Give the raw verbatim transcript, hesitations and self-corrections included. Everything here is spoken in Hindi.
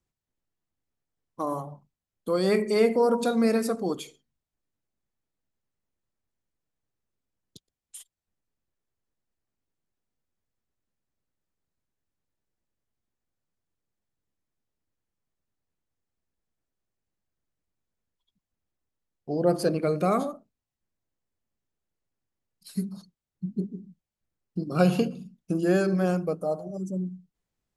हाँ, तो एक एक और चल मेरे से पूछ। पूरब से निकलता। भाई, ये मैं बता दूंगा आंसर।